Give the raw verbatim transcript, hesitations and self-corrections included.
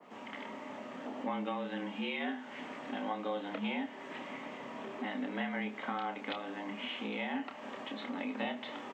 One goes in here, and one goes in here, and the memory card goes in here, just like that.